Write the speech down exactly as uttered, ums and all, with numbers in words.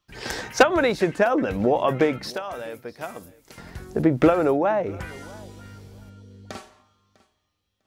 Somebody should tell them what a big star they have become. They'd be blown away.